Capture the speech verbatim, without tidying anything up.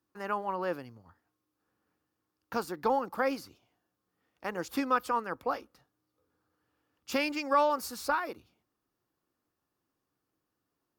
and they don't want to live anymore. Because they're going crazy. And there's too much on their plate. Changing role in society.